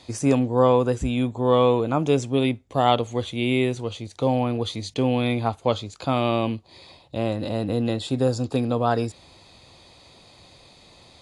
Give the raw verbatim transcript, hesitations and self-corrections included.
You see them grow, they see you grow, and I'm just really proud of where she is, where she's going, what she's doing, how far she's come, and and and then she doesn't think nobody's